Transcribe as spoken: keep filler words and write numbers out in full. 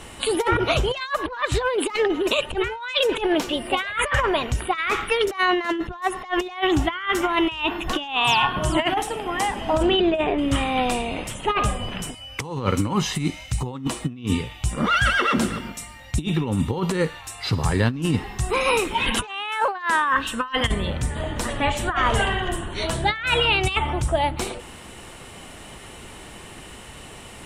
Я пошлю te molim te me pita. Samo mene. Sad ćeš da nam postavljaš zagonetke. Sve su moje omiljene stvari. Tovar nosi, konj nije. Iglom bode, švalja nije. Pčela. Švalja nije. A šta je švalja? Švalja je neko koje